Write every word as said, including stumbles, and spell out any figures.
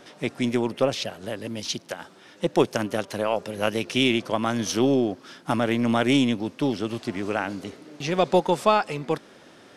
e quindi ho voluto lasciarle le mie città. E poi tante altre opere, da De Chirico a Manzù, a Marino Marini, Guttuso, tutti i più grandi. Diceva poco fa, è importante